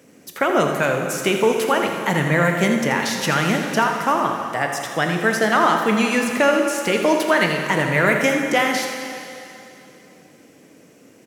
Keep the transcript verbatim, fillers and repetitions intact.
Promo code staple twenty at American Giant dot com. That's twenty percent off when you use code staple twenty at American